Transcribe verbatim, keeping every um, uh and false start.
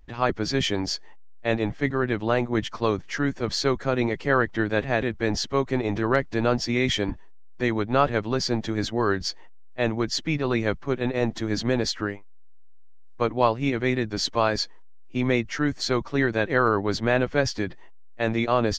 high positions, and in figurative language clothed truth of so cutting a character that had it been spoken in direct denunciation, they would not have listened to his words, and would speedily have put an end to his ministry. But while he evaded the spies, he made truth so clear that error was manifested, and the honest